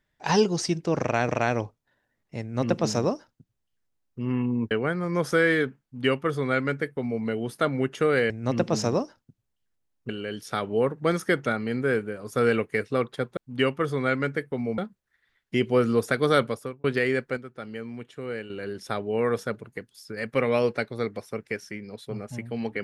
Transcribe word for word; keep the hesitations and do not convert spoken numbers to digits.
Algo siento raro, raro. Eh, ¿No te ha Ujú. pasado? Mm, eh, bueno, no sé, yo personalmente como me gusta mucho eh, ¿No te ha ujú, pasado? el, el sabor, bueno, es que también de, de, o sea, de lo que es la horchata, yo personalmente como, y pues los tacos al pastor, pues ya ahí depende también mucho el, el sabor, o sea, porque pues, he probado tacos al pastor que sí, no son así Ujú. como que